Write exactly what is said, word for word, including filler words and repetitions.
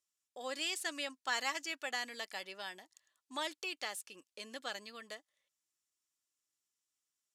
ഒരേ സമയം പരാജയപ്പെടാനുള്ള കഴിവാണ് മൾട്ടി ടാസ്കിംഗ് എന്ന് പറഞ്ഞുകൊണ്ട്